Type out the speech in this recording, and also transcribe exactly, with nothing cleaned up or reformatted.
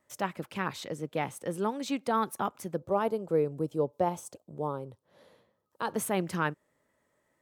stack of cash as a guest, as long as you dance up to the bride and groom with your best wine. At the same time,